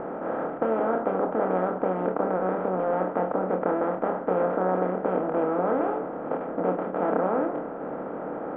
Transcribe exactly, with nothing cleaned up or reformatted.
Pero tengo planeado pedir con una señora tacos de canasta, pero solamente de mole, de chicharrón